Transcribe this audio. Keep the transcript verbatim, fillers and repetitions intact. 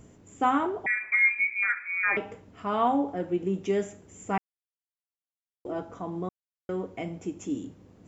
Some like how a religious site is a commercial entity.